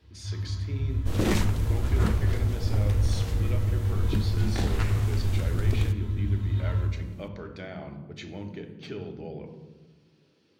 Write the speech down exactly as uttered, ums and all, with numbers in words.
sixteen. Don't feel like you're going to miss out. Split up your purchases. So if there's a gyration, you'll either be averaging up or down, but you won't get killed all